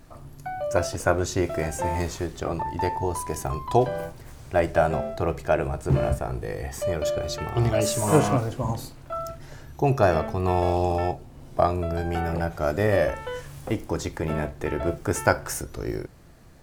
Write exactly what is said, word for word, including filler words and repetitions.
雑誌サブシークエンス編集長の井出康介さんとライターのトロピカル松村さんです。よろしくお願いします。お願いします。よろしくお願いします。今回はこの番組の中で一個軸になっているブックスタックスという